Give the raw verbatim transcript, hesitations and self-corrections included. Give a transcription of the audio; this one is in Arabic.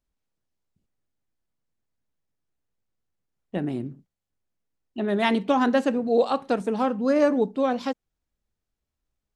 تمام تمام، يعني بتوع هندسه بيبقوا اكتر في الهاردوير وبتوع الحاسب